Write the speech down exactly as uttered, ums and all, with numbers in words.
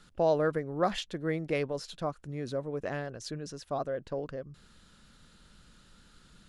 Paul Irving rushed to Green Gables to talk the news over with Anne as soon as his father had told him.